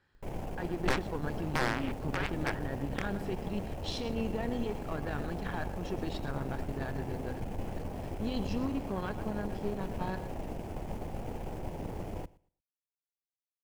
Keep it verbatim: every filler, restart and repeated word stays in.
اگه بشه کمک مالی، کمک معنوی، همفکری، شنیدن یک آدم، من که حرفاشو بشنوم وقتی درد دل داره یه جوری کمک کنم که یه نفر